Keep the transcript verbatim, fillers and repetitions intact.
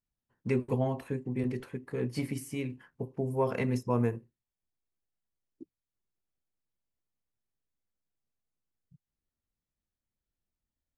des grands trucs ou bien des trucs euh, difficiles pour pouvoir aimer soi-même.